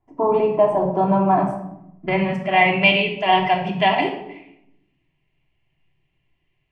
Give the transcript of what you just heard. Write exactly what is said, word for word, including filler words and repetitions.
públicas autónomas de nuestra emérita capital.